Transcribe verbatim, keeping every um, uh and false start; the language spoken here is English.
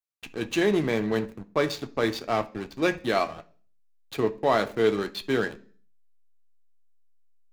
A journeyman went from place to place after his Lekyala to acquire further experience.